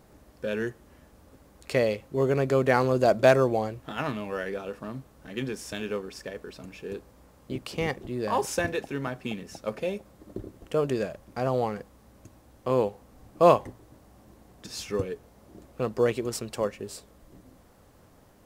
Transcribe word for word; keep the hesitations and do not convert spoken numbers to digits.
Better. Okay, we're gonna go download that Better one. I don't know where I got it from. I can just send it over Skype or some shit. You can't do that. I'll send it through my penis, okay? Don't do that. I don't want it. Oh. Oh. Destroy it. I'm gonna break it with some torches.